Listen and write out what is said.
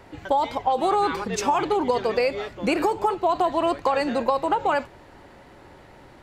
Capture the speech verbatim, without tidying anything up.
পথ অবরোধ ঝড় দুর্গতদের দীর্ঘক্ষণ পথ অবরোধ করেন দুর্গতরা, পরে